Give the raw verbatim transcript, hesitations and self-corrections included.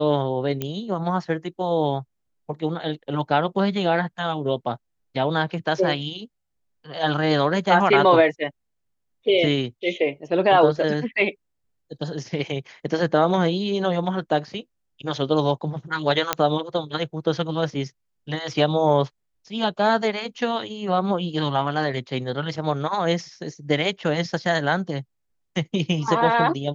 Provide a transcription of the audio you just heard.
o vení, vamos a hacer tipo, porque uno, el, lo caro puede llegar hasta Europa. Ya una vez que estás Sí, ahí, eh, alrededor ya es fácil barato. moverse. Sí, Sí, sí, sí, eso es lo que da gusto. entonces, Sí, entonces, sí, entonces estábamos ahí y nos íbamos al taxi y nosotros dos como paraguayos nos estábamos acostumbrados y justo eso como decís, le decíamos, sí, acá derecho y vamos, y doblaba a la derecha y nosotros le decíamos, no, es, es derecho, es hacia adelante y se ah, confundía.